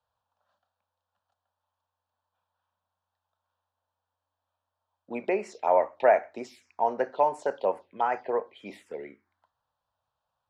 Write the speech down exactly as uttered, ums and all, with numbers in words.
We base our practice on the concept of microhistory.